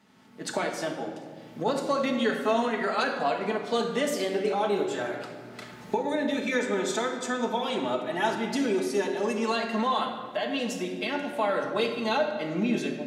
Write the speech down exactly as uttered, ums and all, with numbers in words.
It's quite simple. Once plugged into your phone or your iPod, you're going to plug this into the audio jack. What we're going to do here is we're going to start to turn the volume up, and as we do, you'll see that L E D light come on. That means the amplifier is waking up and music will